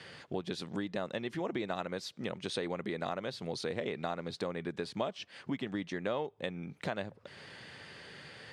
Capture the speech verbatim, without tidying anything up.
we'll just read down. And if you want to be anonymous, you know, just say you want to be anonymous, and we'll say, hey, anonymous donated this much. We can read your note and kind of